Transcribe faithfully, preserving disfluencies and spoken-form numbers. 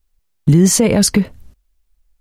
ledsagerske,